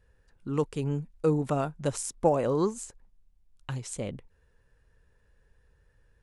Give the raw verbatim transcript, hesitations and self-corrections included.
"Looking over the spoils," I said.